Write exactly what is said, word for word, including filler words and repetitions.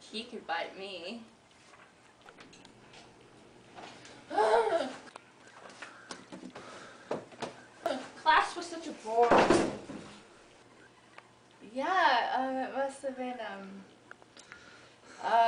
He could bite me. Class was such a bore. Yeah, um, it must have been, um, uh,